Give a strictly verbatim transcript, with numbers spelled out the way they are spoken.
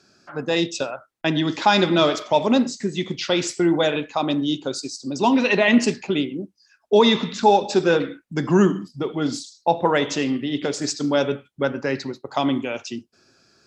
the data and you would kind of know its provenance because you could trace through where it had come in the ecosystem. As long as it entered clean, or you could talk to the, the group that was operating the ecosystem where the, where the data was becoming dirty.